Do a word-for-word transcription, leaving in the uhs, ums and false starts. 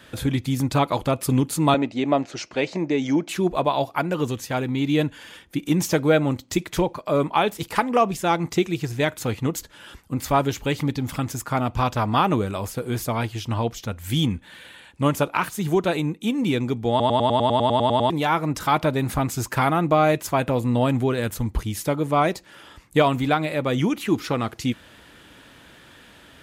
Natürlich diesen Tag auch dazu nutzen, mal mit jemandem zu sprechen, der YouTube, aber auch andere soziale Medien wie Instagram und TikTok ähm, als, ich kann glaube ich sagen, tägliches Werkzeug nutzt. Und zwar, wir sprechen mit dem Franziskaner Pater Manuel aus der österreichischen Hauptstadt Wien. neunzehnhundertachtzig wurde er in Indien geboren. In Jahren trat er den Franziskanern bei. zweitausendneun wurde er zum Priester geweiht. Ja, und wie lange er bei YouTube schon aktiv